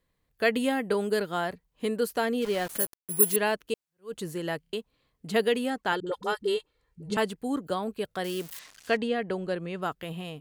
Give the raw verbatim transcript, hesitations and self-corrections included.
कडिया डोंगर गार हिंदुस्तानी रियासत गुजरात के भरूच ज़िला के झगड़िया तालुक़ा के जाजपुर गाँव के क़रीब कडिया डोंगर में वाक़े हैं।